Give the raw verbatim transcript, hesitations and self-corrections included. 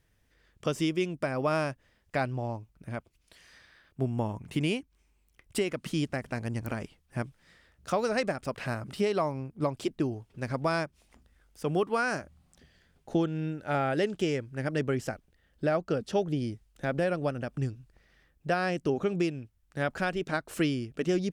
perceiving แปลว่าการมองนะครับมุมมองทีนี้ J กับ P แตกต่างกันอย่างไรนะครับเขาก็จะให้แบบสอบถามที่ให้ลองลองคิดดูนะครับว่าสมมุติว่าคุณเอ่อเล่นเกมนะครับในบริษัทแล้วเกิดโชคดีนะครับได้รางวัลอันดับหนึ่งได้ตั๋วเครื่องบินนะครับค่าที่พักฟรีไปเที่ยวญี่